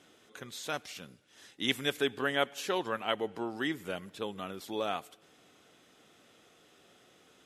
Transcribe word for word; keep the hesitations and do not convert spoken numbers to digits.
conception. Even if they bring up children, I will bereave them till none is left.